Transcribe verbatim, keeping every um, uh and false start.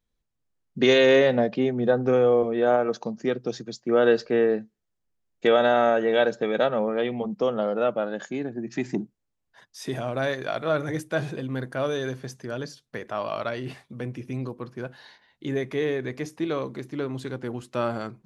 Bien, aquí mirando ya los conciertos y festivales que, que van a llegar este verano, porque hay un montón, la verdad, para elegir es difícil. Sí, ahora, eh, ahora la verdad que está el, el mercado de, de festivales petado. Ahora hay veinticinco por ciudad. ¿Y de qué, de qué estilo, qué estilo de música te gusta